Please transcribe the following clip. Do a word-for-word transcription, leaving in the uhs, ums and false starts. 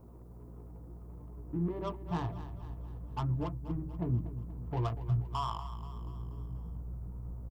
We made our plan and what we intended for like an hour.